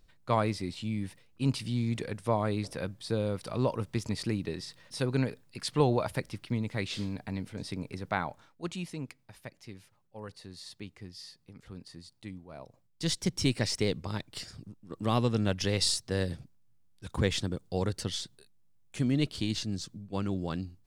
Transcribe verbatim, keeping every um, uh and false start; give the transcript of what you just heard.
guys, is you've interviewed, advised, observed a lot of business leaders. So we're going to explore what effective communication and influencing is about. What do you think effective orators, speakers, influencers do well? Just to take a step back, r- rather than address the the question about orators, Communications one oh one